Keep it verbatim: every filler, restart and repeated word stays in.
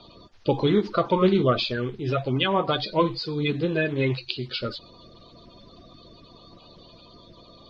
Pokojówka pomyliła się i zapomniała dać ojcu jedyne miękkie krzesło.